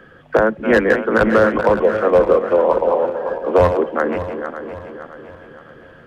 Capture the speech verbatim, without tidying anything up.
Tehát ilyen értelemben az a feladata az alkotmányos